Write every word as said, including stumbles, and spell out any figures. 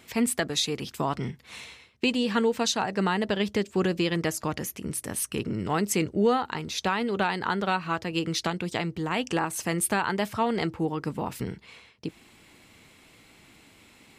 Fenster beschädigt worden. Wie die Hannoversche Allgemeine berichtet, wurde während des Gottesdienstes gegen neunzehn Uhr ein Stein oder ein anderer harter Gegenstand durch ein Bleiglasfenster an der Frauenempore geworfen. Die